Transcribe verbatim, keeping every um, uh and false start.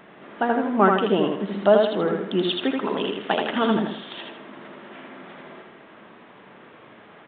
Viral marketing is a buzzword used frequently by economists.